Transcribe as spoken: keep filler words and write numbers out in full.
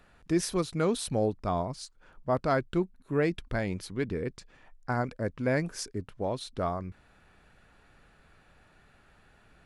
This was no small task, but I took great pains with it, and at length it was done.